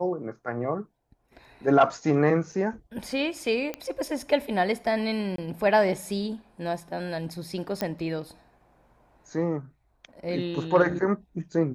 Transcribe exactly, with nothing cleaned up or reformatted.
o en español, de la abstinencia. Sí, sí, sí, pues es que al final están en fuera de sí, no están en sus cinco sentidos. Sí, y pues por El, ejemplo, sí.